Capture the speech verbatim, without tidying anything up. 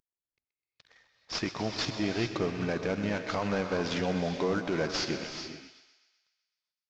C'est considéré comme la dernière grande invasion mongole de la Syrie.